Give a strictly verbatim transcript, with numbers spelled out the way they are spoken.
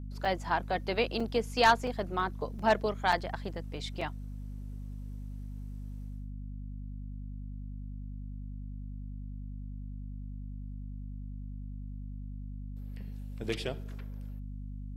उसका इजहार करते हुए इनके सियासी खिदमात को भरपूर खराज अकीदत पेश किया। अध्यक्ष।